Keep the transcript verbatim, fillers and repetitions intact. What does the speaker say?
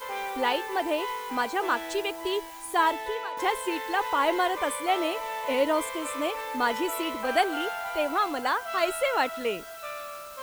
फ्लाईटमध्ये माझ्या मागची व्यक्ती सारखी माझ्या सीटला पाय मारत असल्याने एअर होस्टेसने माझी सीट बदलली तेव्हा मला हायसे वाटले.